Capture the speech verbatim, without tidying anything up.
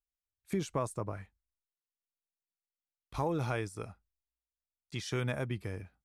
Viel Spaß dabei. Paul Heise, Die schöne Abigail.